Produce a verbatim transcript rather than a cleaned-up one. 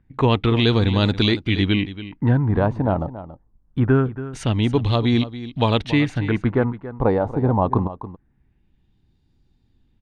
ക്വാർട്ടറിലെ വരുമാനത്തിലെ ഇടിവിൽ ഞാൻ നിരാശനാണ്. ഇത് സമീപഭാവിയിൽ വളർച്ചയെ സങ്കല്പിക്കാൻ പ്രയാസകരമാക്കുന്നു.